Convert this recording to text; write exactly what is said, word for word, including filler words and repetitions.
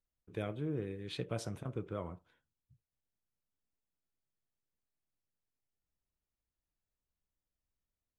perdu et je sais pas, ça me fait un peu peur. Ouais.